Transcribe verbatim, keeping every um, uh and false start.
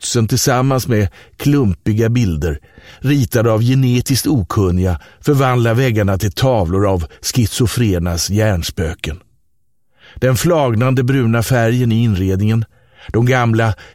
som tillsammans med klumpiga bilder ritade av genetiskt okunniga förvandlar väggarna till tavlor av schizofrenas hjärnspöken. Den flagnande bruna färgen i inredningen, de gamla